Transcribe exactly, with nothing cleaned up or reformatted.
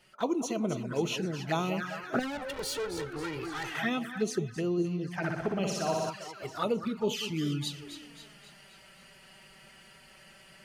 I wouldn't say I'm an emotional guy, but I am to a certain degree. I have this ability to kind of put myself in other people's shoes